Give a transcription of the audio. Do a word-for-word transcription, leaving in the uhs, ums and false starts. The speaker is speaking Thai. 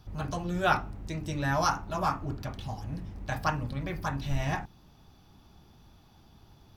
มันต้องเลือกจริงๆแล้วอะระหว่างอุดกับถอนแต่ฟันหนูตรงนี้เป็นฟันแท้